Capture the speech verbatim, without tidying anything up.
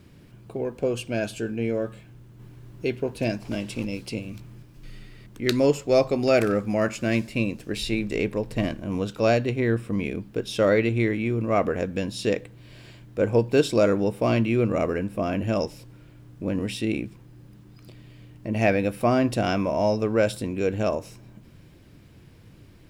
Corps Postmaster, New York, April tenth, nineteen eighteen. Your most welcome letter of March nineteenth, received April tenth, and was glad to hear from you, but sorry to hear you and Robert have been sick, but hope this letter will find you and Robert in fine health when received, and having a fine time, all the rest in good health.